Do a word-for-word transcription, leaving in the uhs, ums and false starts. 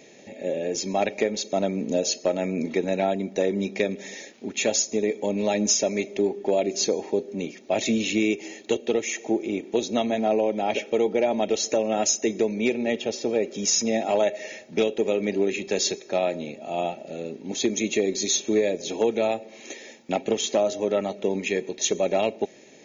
s Markem, s panem, s panem generálním tajemníkem účastnili online summitu Koalice ochotných v Paříži. To trošku i poznamenalo náš program a dostalo nás teď do mírné časové tísně, ale bylo to velmi důležité setkání. A musím říct, že existuje shoda, naprostá shoda na tom, že je potřeba dál pokračovat